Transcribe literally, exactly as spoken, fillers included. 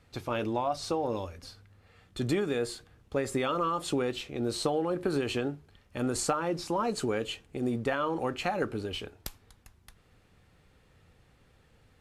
to find lost solenoids. To do this, place the on-off switch in the solenoid position and the side slide switch in the down or chatter position.